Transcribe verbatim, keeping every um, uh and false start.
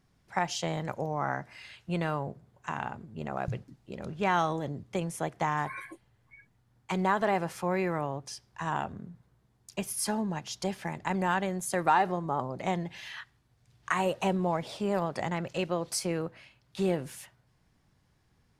depression or, you know, um, you know, I would, you know, yell and things like that. And now that I have a four-year-old, um, it's so much different. I'm not in survival mode, and I am more healed, and I'm able to give